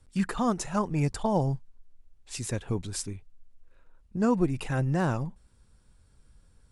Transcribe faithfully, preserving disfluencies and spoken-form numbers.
"You can't help me at all," she said hopelessly. "Nobody can now."